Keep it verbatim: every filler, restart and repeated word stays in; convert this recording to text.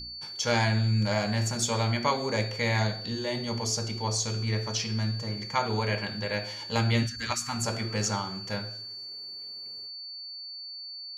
Cioè, n- eh, nel senso, la mia paura è che il legno possa tipo assorbire facilmente il calore e rendere l'ambiente della stanza più pesante.